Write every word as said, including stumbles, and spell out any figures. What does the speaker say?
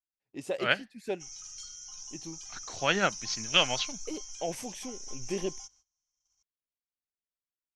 Et ça ouais. écrit tout seul. Et tout. Incroyable, mais c'est une vraie invention. Et en fonction des réponses.